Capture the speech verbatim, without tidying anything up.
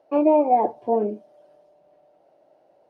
Cara de pont.